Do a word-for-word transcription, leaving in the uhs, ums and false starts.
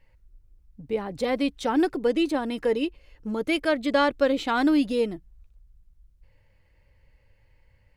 ब्याजै दे चानक बधी जाने करी मते कर्जदार परेशान होई गे न।